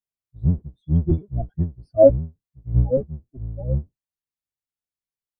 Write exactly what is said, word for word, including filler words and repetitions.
Suche Züge nach Hildesheim gegen neun Uhr neun.